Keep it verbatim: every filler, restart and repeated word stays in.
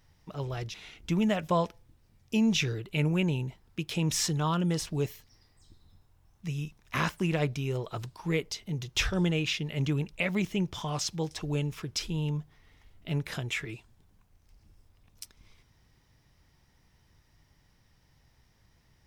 alleged, doing that vault injured and winning became synonymous with the athlete ideal of grit and determination and doing everything possible to win for team and country.